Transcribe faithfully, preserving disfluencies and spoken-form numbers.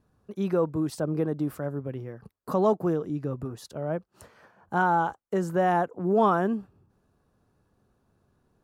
ego boost I'm going to do for everybody here. Colloquial ego boost, all right? Uh, is that, one,